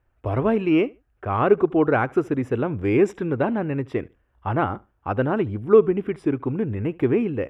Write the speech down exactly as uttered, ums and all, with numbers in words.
பரவாயில்லையே, காருக்கு போடுற ஆக்சசரிஸ் எல்லாம் வேஸ்ட்னு தான் நான் நினைச்சேன். ஆனா அதனால இவ்ளோ பெனிஃபிட்ஸ் இருக்கும்னு நினைக்கவே இல்ல.